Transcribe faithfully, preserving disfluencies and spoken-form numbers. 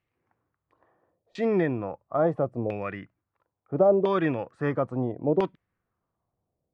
新年の挨拶も終わり、普段通りの生活に戻って